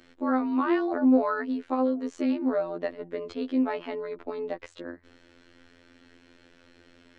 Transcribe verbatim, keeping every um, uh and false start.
For a mile or more he followed the same road that had been taken by Henry Poindexter.